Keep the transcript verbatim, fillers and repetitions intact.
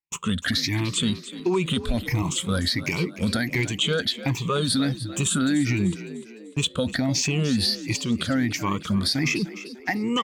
Grid Christianity, a weekly podcast for those who go or don't go to church, and for those that are disillusioned. This podcast series is to encourage via conversation and not